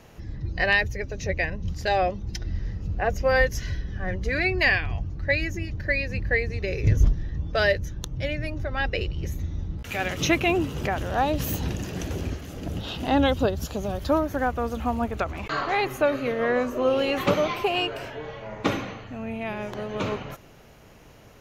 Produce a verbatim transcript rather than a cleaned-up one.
and I have to get the chicken. So that's what I'm doing now. Crazy, crazy, crazy days, but anything for my babies. Got our chicken, got our rice, and our plates, because I totally forgot those at home like a dummy. All right, so here's Lily's little cake, and we have a little